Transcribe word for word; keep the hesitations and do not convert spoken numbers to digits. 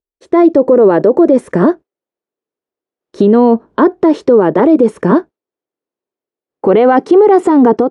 来たいところはどこですか？昨日会った人は誰ですか？これは木村さんが撮っ